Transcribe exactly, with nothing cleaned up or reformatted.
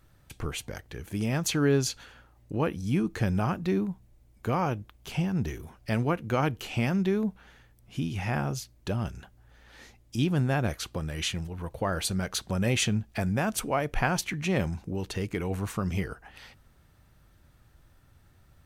perspective, the answer is what you cannot do, God can do. And what God can do, He has done. Even that explanation will require some explanation, and that's why Pastor Jim will take it over from here.